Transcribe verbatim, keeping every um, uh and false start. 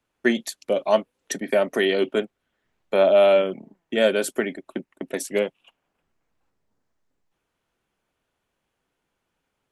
treat, but I'm to be fair, I'm pretty open. But um, yeah, that's a pretty good, good good place to go.